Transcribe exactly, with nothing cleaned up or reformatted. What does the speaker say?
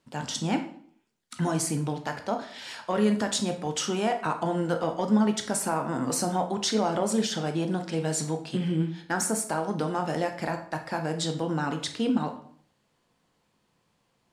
Môj syn bol takto, orientačne počuje a on od malička sa, som ho učila rozlišovať jednotlivé zvuky. Mm-hmm. Nám sa stalo doma veľakrát taká vec, že bol maličký, mal